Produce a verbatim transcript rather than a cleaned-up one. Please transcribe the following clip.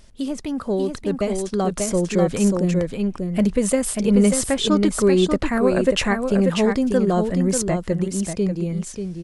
He has been called has been the best-loved soldier of England, of England, and he possessed and he in an especial degree the power of attracting and holding the love and respect of the East Indians.